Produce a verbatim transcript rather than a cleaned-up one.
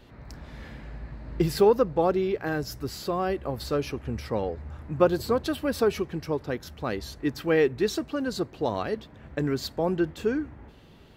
He saw the body as the site of social control. But it's not just where social control takes place, it's where discipline is applied and responded to